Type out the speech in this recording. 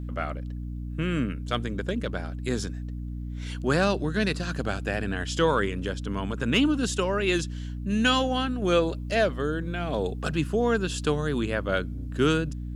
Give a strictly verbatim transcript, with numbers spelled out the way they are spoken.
about it. Hmm, something to think about, isn't it? Well, we're going to talk about that in our story in just a moment. The name of the story is No One Will Ever Know. But before the story, we have a good